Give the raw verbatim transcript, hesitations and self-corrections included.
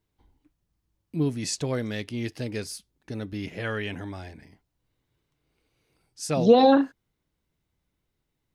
movie story making, you think it's going to be Harry and Hermione. So yeah.